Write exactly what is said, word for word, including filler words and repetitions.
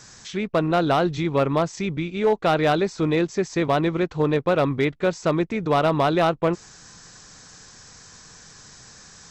श्री पन्नालाल जी Verma CBEO कार्यालय सुनेल से सेवानिवृत्त होने पर अंबेडकर समिति द्वारा माल्यार्पण।